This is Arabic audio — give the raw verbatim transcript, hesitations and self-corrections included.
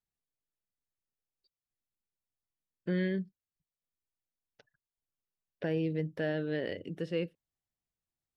امم طيب انت ب... انت شايف